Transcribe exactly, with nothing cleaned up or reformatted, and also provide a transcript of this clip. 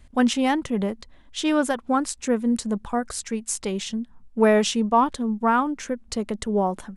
When she entered it, she was at once driven to the Park Street station, where she bought a round-trip ticket to Waltham.